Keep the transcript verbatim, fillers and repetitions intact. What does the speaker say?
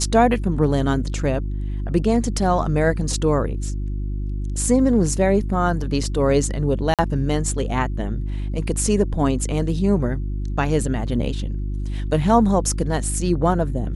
started from Berlin on the trip and began to tell American stories. Seaman was very fond of these stories and would laugh immensely at them and could see the points and the humor by his imagination. But Helmholtz could not see one of them